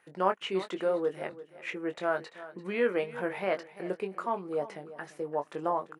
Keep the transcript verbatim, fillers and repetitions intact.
did not choose to go with him, she returned, rearing her head and looking calmly at him as they walked along.